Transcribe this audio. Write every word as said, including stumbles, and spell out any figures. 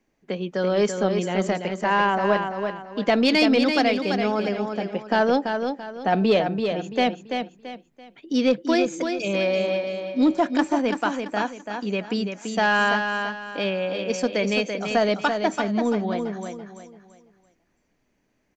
y todo y eso, todo milanesa de pescado, bueno, bueno. Y también y hay también menú hay para menú el que para no el que le gusta no el pescado, pescado también, también, ¿viste? ¿viste? Y después, y después eh, muchas casas de pastas y de pizza, pizza eh, eso tenés, eso tenés, o sea, de pastas hay muy buenas. Muy buenas.